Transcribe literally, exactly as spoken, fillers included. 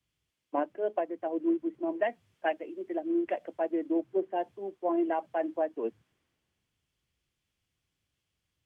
Maka pada tahun dua ribu sembilan belas, kadar ini telah meningkat kepada dua puluh satu perpuluhan lapan peratus.